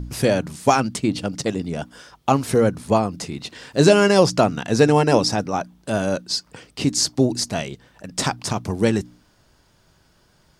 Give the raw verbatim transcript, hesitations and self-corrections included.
Unfair advantage, I'm telling you. Unfair advantage. Has anyone else done that? Has anyone else had like uh, kids' sports day and tapped up a relative